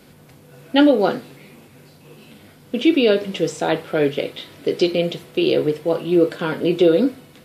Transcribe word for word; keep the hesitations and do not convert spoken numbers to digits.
Number one, would you be open to a side project that didn't interfere with what you are currently doing?